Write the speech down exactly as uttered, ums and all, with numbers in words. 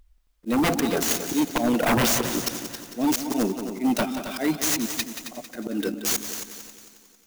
Nevertheless, we found ourselves once more in the high seat of abundance.